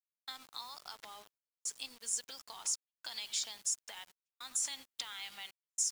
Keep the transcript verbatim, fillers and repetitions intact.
I'm all about invisible cosmic connections that transcend time and space.